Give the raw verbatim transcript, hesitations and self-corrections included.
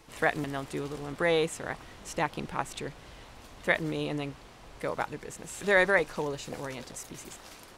threaten, and they'll do a little embrace or a stacking posture, threaten me, and then go about their business. They're a very coalition-oriented species.